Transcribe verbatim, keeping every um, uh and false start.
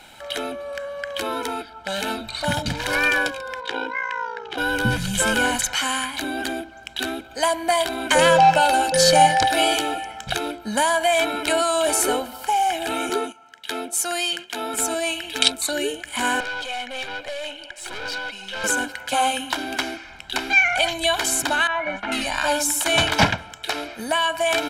Easy as pie, lemon, apple or cherry. Loving you is so very sweet, sweet, sweet. How can it be such a piece of cake? In your smile is the icing. Loving